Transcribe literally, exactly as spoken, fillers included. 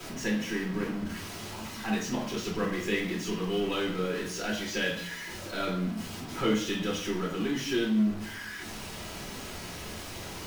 century in Britain. And it's not just a Brumby thing, it's sort of all over. It's, as you said, um, post-industrial revolution,